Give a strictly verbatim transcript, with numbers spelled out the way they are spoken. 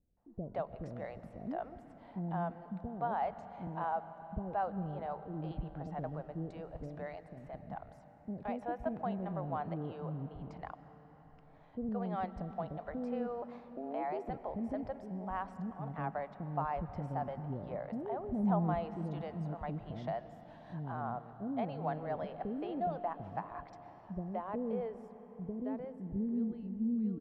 don't experience symptoms, um, but uh, about, you know, eighty percent of women do experience symptoms. All right, so that's the point number one that you need to know. Going on to point number two, very simple. Symptoms last on average five to seven years. I always tell my students or my patients, um, anyone really, if they know that fact, that is, that is really, really